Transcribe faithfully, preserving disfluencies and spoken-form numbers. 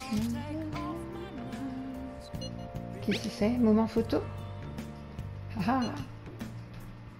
Qu'est-ce que c'est? Moment photo? Ah.